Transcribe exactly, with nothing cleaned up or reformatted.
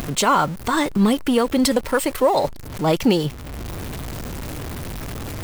job, but might be open to the perfect role, like me.